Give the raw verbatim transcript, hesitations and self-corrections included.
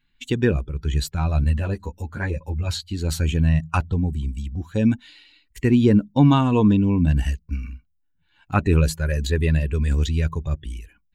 Ještě byla, protože stála nedaleko okraje oblasti zasažené atomovým výbuchem, který jen o málo minul Manhattan. A tyhle staré dřevěné domy hoří jako papír.